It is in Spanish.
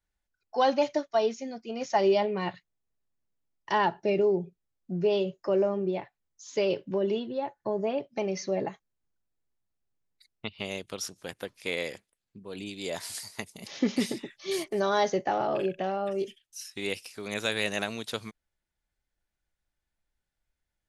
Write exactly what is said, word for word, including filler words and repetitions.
¿Cuál de estos países no tiene salida al mar? A, Perú, B, Colombia, C, Bolivia o D, Venezuela. Jeje, por supuesto que Bolivia. No, ese estaba obvio, estaba obvio. Sí, es que con esa generan muchos